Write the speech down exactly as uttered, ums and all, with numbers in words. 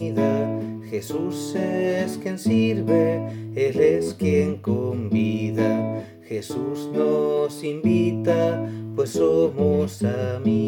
Jesús es quien sirve, Él es quien convida. Jesús nos invita, pues somos amigos.